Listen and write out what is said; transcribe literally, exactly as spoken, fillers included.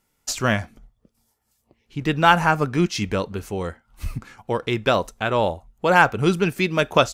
RAM. He did not have a Gucci belt before, or a belt at all. What happened? Who's been feeding my quest?